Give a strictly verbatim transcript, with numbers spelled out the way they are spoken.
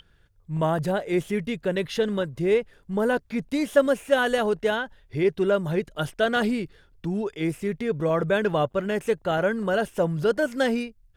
माझ्या ए.सी.टी. कनेक्शनमध्ये मला किती समस्या आल्या होत्या हे तुला माहीत असतानाही तू ए.सी.टी. ब्रॉडबँड वापरण्याचे कारण मला समजतच नाही.